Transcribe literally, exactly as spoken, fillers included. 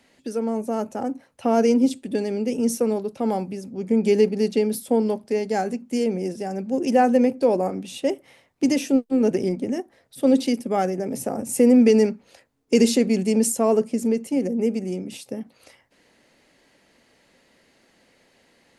Hiçbir zaman zaten tarihin hiçbir döneminde insanoğlu tamam biz bugün gelebileceğimiz son noktaya geldik diyemeyiz. Yani bu ilerlemekte olan bir şey. Bir de şununla da ilgili. Sonuç itibariyle mesela senin benim erişebildiğimiz sağlık hizmetiyle ne bileyim işte